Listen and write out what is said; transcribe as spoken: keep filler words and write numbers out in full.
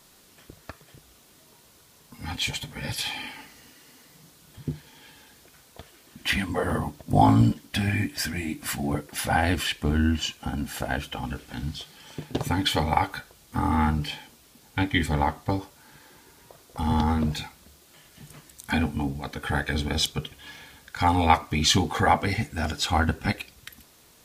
That's just a bit. Chamber one, two, three, four, five spools and five standard pins. Thanks for luck, and thank you for luck, Bill. And I don't know what the crack is with this, but can luck be so crappy that it's hard to pick?